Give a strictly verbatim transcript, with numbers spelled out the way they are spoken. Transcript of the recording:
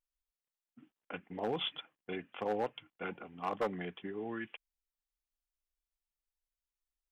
At most, they thought that another meteorite